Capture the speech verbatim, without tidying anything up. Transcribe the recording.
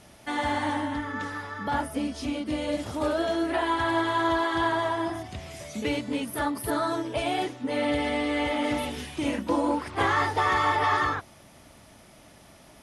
باسی چی دید خورد بیدنی سانگسون ایدنه تیر بوختا دارم